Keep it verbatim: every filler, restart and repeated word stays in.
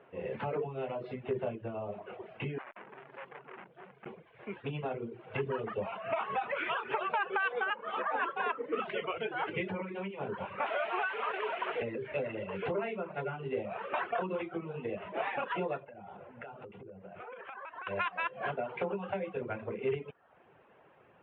카르보나라シンセサイザーリュウミニマルデトロイトデトロイトミニマルか、えーえー、トライバルな感じで踊り狂うんで、よかったらガンと来てください。えー、なんか曲のタイトルがね、これエレミ